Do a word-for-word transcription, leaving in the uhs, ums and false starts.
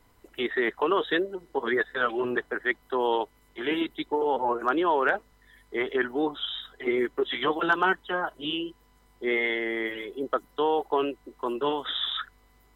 que se desconocen, podría ser algún desperfecto eléctrico o de maniobra. Eh, el bus eh, prosiguió con la marcha y eh, impactó con, con dos